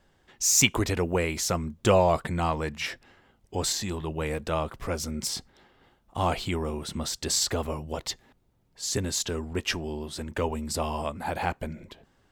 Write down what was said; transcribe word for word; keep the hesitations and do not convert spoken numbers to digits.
secreted away some dark knowledge, or sealed away a dark presence. Our heroes must discover what sinister rituals and goings-on had happened.